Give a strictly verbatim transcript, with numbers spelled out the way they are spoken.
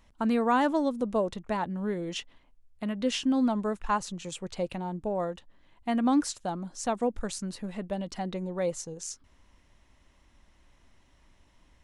On the arrival of the boat at Baton Rouge, an additional number of passengers were taken on board, and amongst them several persons who had been attending the races.